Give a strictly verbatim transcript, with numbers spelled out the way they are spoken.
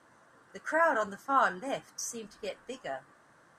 The crowd on the far left seemed to get bigger.